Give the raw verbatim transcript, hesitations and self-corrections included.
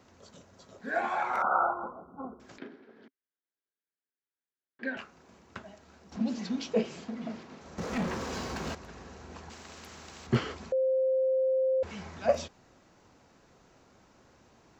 Muss ich zusprechen? Gleich.